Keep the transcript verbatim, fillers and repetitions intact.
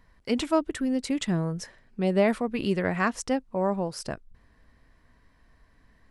The interval between the two tones may therefore be either a half step or a whole step.